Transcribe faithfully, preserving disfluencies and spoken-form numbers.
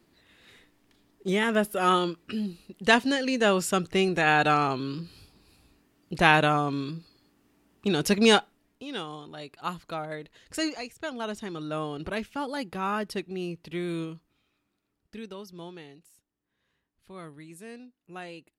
Yeah, that's um definitely that was something that um that um you know took me a you know like off guard because I, I spent a lot of time alone, but I felt like God took me through through those moments for a reason. Like